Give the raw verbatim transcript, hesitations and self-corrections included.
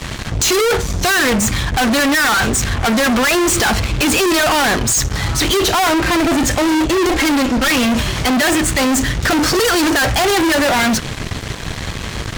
Two-thirds of their neurons, of their brain stuff, is in their arms. So each arm kind of has its own independent brain and does its things completely without any of the other arms